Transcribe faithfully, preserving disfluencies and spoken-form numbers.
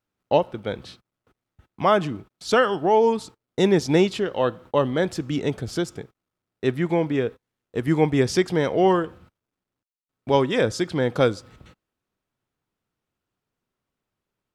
off the bench. Mind you, certain roles in its nature are are meant to be inconsistent. If you're gonna be a if you're gonna be a six man or well, yeah, six man, because